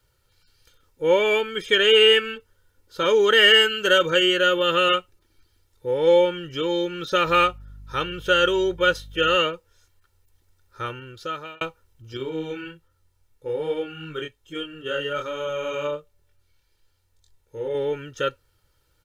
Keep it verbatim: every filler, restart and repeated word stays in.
ओम श्रीं सौरेन्द्र भैरवः। ओम जूं सः हंसरूपश्च हंसः जूं। ओम मृत्युंजयः। ओम चत्